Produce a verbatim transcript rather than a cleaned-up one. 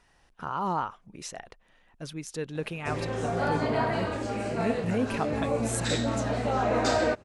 Ah, we said, as we stood looking out at them. Won't they come home soaked?